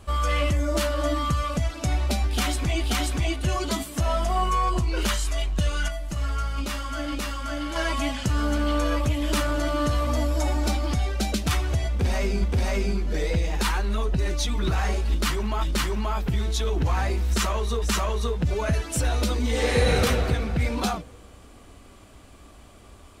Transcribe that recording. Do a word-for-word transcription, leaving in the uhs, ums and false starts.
You like you my you my future wife. Soldier, soldier boy, tell him yeah, you can be my